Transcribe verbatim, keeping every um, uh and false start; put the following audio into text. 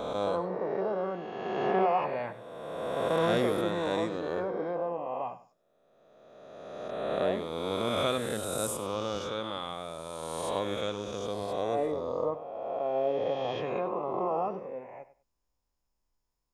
ايوه تقريبا. ايوه فعلا مش للاسف، وانا شويه مع صحابي فعلا وانت شويه مع صحابك.